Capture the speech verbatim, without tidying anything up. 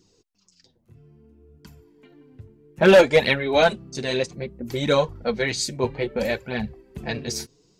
Hello again everyone. Today let's make the video a very simple paper airplane, and it's